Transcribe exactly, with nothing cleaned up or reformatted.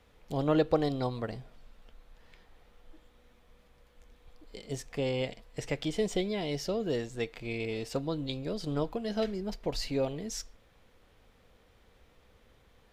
O no le ponen nombre. Es que, es que aquí se enseña eso desde que somos niños, no con esas mismas porciones